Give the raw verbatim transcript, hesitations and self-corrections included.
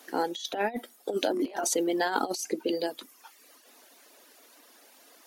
Anstalt und am Lehrerseminar ausgebildet.